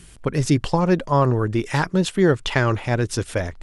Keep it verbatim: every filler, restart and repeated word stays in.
But as he plodded onward, the atmosphere of town had its effect.